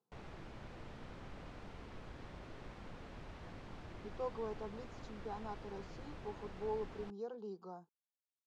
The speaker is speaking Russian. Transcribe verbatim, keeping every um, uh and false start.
Итоговая таблица чемпионата России по футболу Премьер-лига.